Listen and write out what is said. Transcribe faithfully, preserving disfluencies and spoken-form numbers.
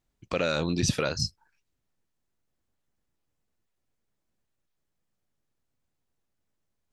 para un disfraz.